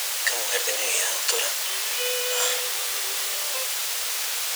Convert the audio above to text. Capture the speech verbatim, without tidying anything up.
¿Qué mujer de mi vida, doctora? ¿Ah?